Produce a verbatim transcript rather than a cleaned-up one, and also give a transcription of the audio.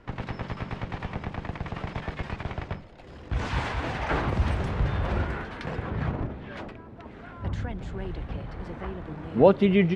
A trench raider kit is available near. What did you do?